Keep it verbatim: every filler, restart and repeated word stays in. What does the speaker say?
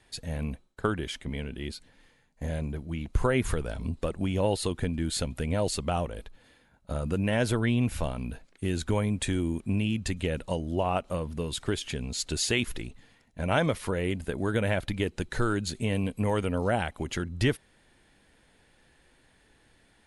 and Kurdish communities, and we pray for them, but we also can do something else about it. Uh, the Nazarene Fund is going to need to get a lot of those Christians to safety, and I'm afraid that we're going to have to get the Kurds in northern Iraq, which are different.